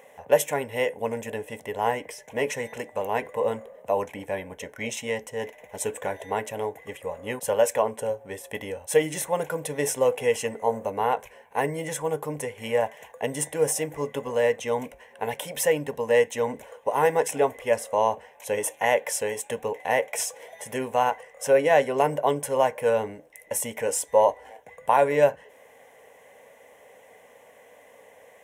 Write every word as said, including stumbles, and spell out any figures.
Let's try and hit one hundred fifty likes. Make sure you click the like button, that would be very much appreciated, and subscribe to my channel if you are new. So let's get on to this video. So you just want to come to this location on the map, and you just want to come to here and just do a simple double air jump. And I keep saying double air jump, but I'm actually on P S four, so it's X, so it's double X to do that. So yeah, you land onto like um, a secret spot barrier.